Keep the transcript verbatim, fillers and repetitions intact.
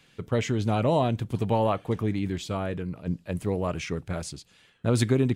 The pressure is not on to put the ball out quickly to either side and, and, and throw a lot of short passes. That was a good indication.